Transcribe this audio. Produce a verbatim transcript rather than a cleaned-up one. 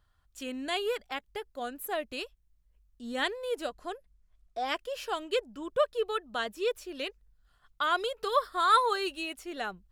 চেন্নাইয়ের একটা কনসার্টে ইয়ান্নি যখন একই সঙ্গে দুটো কীবোর্ড বাজিয়েছিলেন, আমি তো হাঁ হয়ে গিয়েছিলাম!